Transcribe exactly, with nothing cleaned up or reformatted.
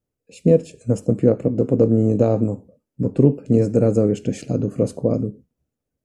Śmierć nastąpiła prawdopodobnie niedawno, bo trup nie zdradzał jeszcze śladów rozkładu.